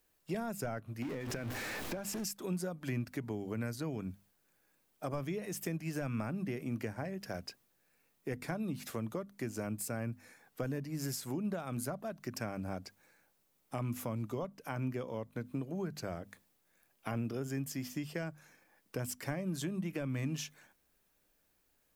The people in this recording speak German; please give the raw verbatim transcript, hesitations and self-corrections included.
Ja, sagen die Eltern, das ist unser blind geborener Sohn. Aber wer ist denn dieser Mann, der ihn geheilt hat? Er kann nicht von Gott gesandt sein, weil er dieses Wunder am Sabbat getan hat, am von Gott angeordneten Ruhetag. Andere sind sich sicher, dass kein sündiger Mensch